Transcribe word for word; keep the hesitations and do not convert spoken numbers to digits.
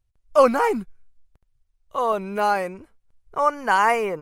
Oh nein! Oh nein! Oh nein!